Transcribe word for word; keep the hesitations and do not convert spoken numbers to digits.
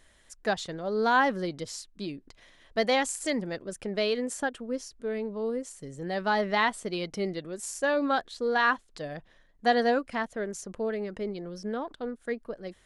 discussion or lively dispute, but their sentiment was conveyed in such whispering voices, and their vivacity attended with so much laughter, that although Catherine's supporting opinion was not unfrequently